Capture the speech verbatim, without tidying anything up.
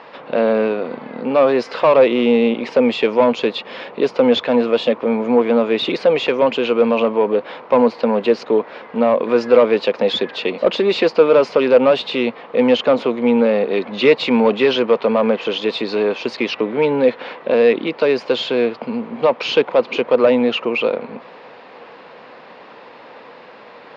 no, jest chore i, i chcemy się włączyć. Jest to mieszkaniec właśnie, jak mówię, nowej wsi i chcemy się włączyć, żeby można byłoby pomóc temu dziecku no, wyzdrowieć jak najszybciej. Oczywiście jest to wyraz solidarności mieszkańców gminy, dzieci, młodzieży, bo to mamy przecież dzieci ze wszystkich szkół gminnych i to jest też no, przykład, przykład dla innych szkół, że